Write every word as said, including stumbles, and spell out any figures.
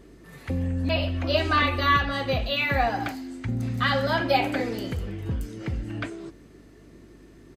In my godmother era. I love that for me.